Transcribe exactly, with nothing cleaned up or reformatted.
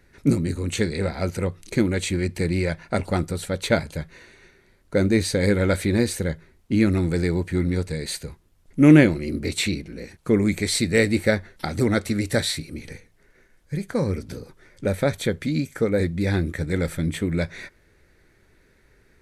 Non mi concedeva altro che una civetteria alquanto sfacciata. Quando essa era alla finestra, io non vedevo più il mio testo. Non è un imbecille colui che si dedica ad un'attività simile. Ricordo la faccia piccola e bianca della fanciulla.